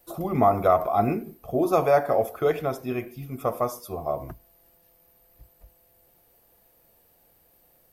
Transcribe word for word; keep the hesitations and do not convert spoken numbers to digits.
Kuhlmann gab an, Prosawerke auf Kirchners Direktiven verfasst zu haben.